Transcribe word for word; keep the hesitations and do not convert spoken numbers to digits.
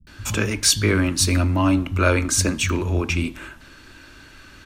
After experiencing a mind-blowing sensual orgy,